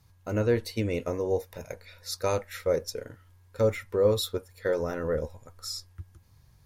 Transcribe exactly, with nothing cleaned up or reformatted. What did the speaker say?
Another teammate on the Wolfpack, Scott Schweitzer, coached Brose with the Carolina RailHawks.